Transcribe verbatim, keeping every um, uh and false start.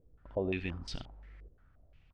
Olivia, so.